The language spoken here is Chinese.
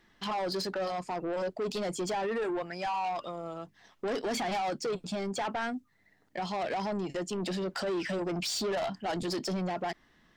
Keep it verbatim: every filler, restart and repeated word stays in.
号这是个法国规定的节假日，我们要呃，我我想要这一天加班，然后然后你的经理就是可以可以我给你批了，然后你就是这天加班。